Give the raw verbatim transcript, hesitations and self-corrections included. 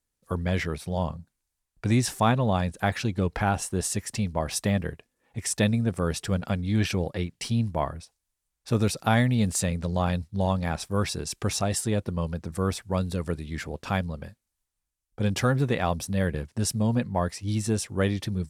or measures long. But these final lines actually go past this sixteen bar standard, extending the verse to an unusual eighteen bars. So there's irony in saying the line long-ass verses precisely at the moment the verse runs over the usual time limit. But in terms of the album's narrative, this moment marks Yeezus ready to move